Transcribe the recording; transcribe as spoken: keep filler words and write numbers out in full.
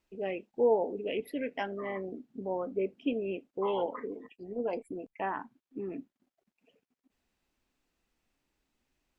가 있고, 우리가 입술을 닦는 뭐 냅킨이 있고 종류가 있으니까 음.